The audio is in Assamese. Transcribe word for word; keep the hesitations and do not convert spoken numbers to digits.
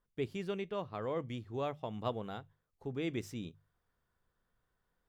পেশীজনিত হাড়ৰ বিষ হোৱাৰ সম্ভাৱনা খুবেই বেছি।